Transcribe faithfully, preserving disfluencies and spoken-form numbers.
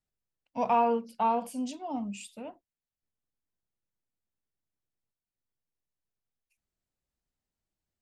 O alt, altıncı mı olmuştu?